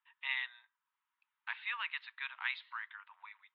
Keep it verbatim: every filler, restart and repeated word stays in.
And I feel like it's a good icebreaker the way we